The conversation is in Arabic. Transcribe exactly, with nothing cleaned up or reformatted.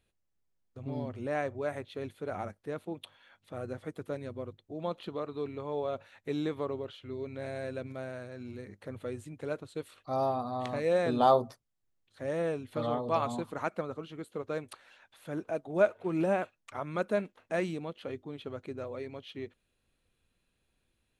دمار، مم. لاعب واحد شايل فرق على كتافه. فده في حتة تانية برضه. وماتش برضه اللي هو الليفر وبرشلونة لما ال- كانوا فايزين ثلاثة صفر. اه اه في خيال. العودة. خيال في فازوا العودة اه. اربعة صفر حتى ما دخلوش اكسترا تايم. فالاجواء كلها عامة، اي ماتش هيكون شبه كده او اي ماتش